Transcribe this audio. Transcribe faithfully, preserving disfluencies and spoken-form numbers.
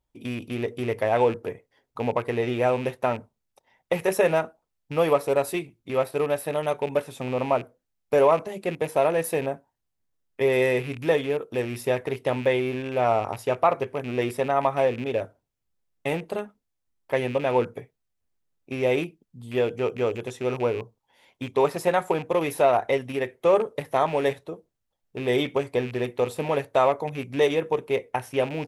y, y le, y le cae a golpe, como para que le diga dónde están. Esta escena no iba a ser así, iba a ser una escena, una conversación normal. Pero antes de que empezara la escena, eh, Heath Ledger le dice a Christian Bale, a- hacia aparte, pues le dice nada más a él, mira, entra cayéndome a golpe. Y de ahí yo, yo, yo, yo te sigo el juego. Y toda esa escena fue improvisada. El director estaba molesto. Leí pues que el director se molestaba con Heath Ledger porque hacía mucho